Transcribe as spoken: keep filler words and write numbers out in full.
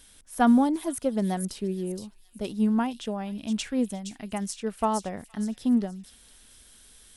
Someone has given them to you, that you might join in treason against your Father and the kingdom.